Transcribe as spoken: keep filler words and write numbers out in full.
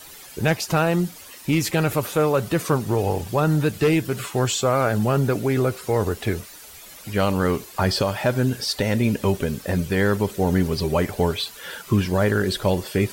The next time, he's going to fulfill a different role, one that David foresaw and one that we look forward to. John wrote, I saw heaven standing open, and there before me was a white horse, whose rider is called Faithful